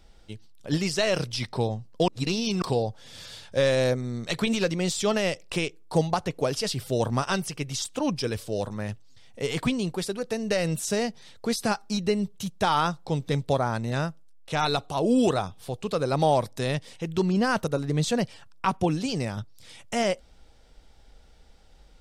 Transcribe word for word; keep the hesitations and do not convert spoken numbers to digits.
lisergico o lirico, ehm, e quindi la dimensione che combatte qualsiasi forma, anzi che distrugge le forme. E, e quindi in queste due tendenze questa identità contemporanea che ha la paura fottuta della morte è dominata dalla dimensione apollinea, è